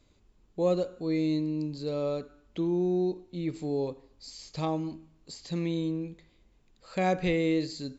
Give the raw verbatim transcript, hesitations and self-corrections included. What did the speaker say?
What when the two if statement happens